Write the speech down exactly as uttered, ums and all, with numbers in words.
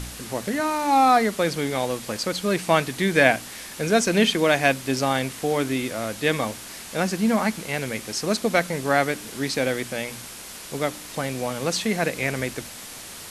and forth. Yeah, your plane's moving all over the place. So it's really fun to do that. And that's initially what I had designed for the uh, demo. And I said, you know, I can animate this. So let's go back and grab it, reset everything. We'll go plane one, and let's show you how to animate the